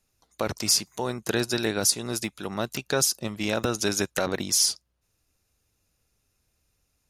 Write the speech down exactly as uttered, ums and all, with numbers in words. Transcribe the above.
Participó en tres delegaciones diplomáticas enviadas desde Tabriz.